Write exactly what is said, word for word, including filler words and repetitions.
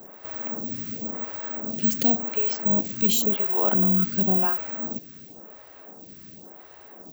поставь песню в пещере горного короля